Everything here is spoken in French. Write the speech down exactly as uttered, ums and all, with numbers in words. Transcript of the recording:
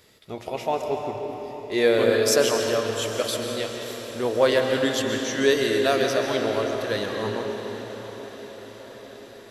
Donc franchement, trop cool. Et euh, ouais. ça, j'en garde un super souvenir. Le Royal Deluxe me tuait et là récemment ils l'ont rajouté là il y a un an.